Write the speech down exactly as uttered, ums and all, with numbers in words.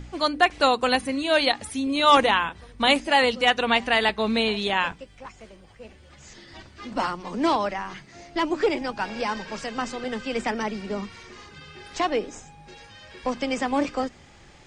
En contacto con la señora, señora, maestra del teatro, maestra de la comedia. ¿Qué clase de mujer es? Vamos, Nora. Las mujeres no cambiamos por ser más o menos fieles al marido. Ya ves, vos tenés amores con...